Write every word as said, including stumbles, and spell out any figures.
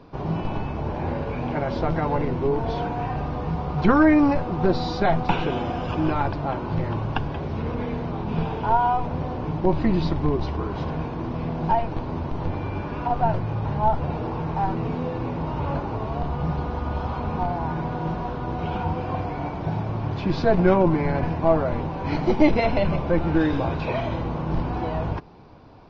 Can I suck on one of your boobs? During the set tonight, not on camera. Um... We'll feed you some boobs first. I... How about... How, um... Uh, she said no, man. All right. Thank you very much.